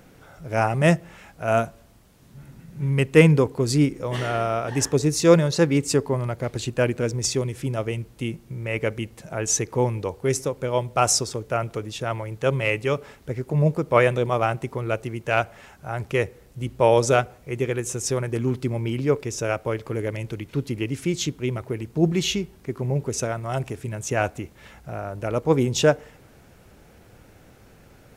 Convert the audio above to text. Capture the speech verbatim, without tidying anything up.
rame, eh, mettendo così una, a disposizione un servizio con una capacità di trasmissione fino a venti megabit al secondo. Questo però è un passo soltanto, diciamo, intermedio, perché comunque poi andremo avanti con l'attività anche di posa e di realizzazione dell'ultimo miglio, che sarà poi il collegamento di tutti gli edifici, prima quelli pubblici, che comunque saranno anche finanziati uh, dalla provincia,